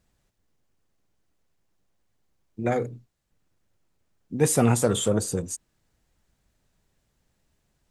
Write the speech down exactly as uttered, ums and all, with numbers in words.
لا، لسه انا هسأل السؤال السادس.